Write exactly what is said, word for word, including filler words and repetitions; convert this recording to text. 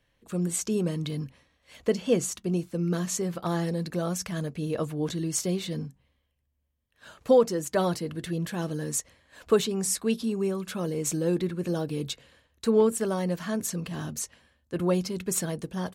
from the steam engine that hissed beneath the massive iron and glass canopy of Waterloo Station. Porters darted between travellers, pushing squeaky-wheel trolleys loaded with luggage towards the line of hansom cabs that waited beside the platform.